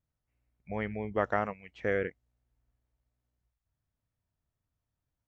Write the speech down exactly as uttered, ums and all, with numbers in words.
Muy, muy bacano, muy chévere.